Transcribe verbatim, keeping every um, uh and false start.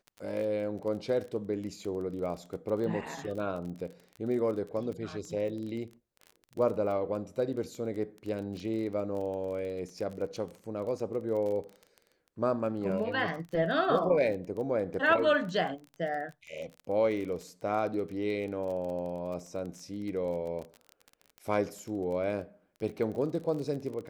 È un concerto bellissimo quello di Vasco, è proprio Eh, emozionante. Io mi ricordo che quando fece immagino. Selli, guarda la quantità di persone che piangevano e si abbracciavano, fu una cosa proprio, mamma mia, emo- Commovente, no? commovente, commovente. E poi, Travolgente. e poi lo stadio pieno a San Siro fa il suo, eh. Perché un conto è quando senti